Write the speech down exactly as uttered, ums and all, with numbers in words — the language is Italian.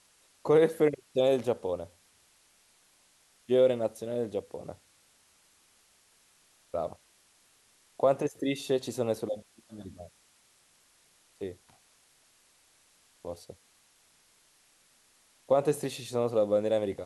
Colore nazionale del Giappone. Fiore nazionale del Giappone. Bravo. Quante strisce ci sono sulla bandiera americana? Sì, forse. Quante strisce ci sono sulla bandiera americana?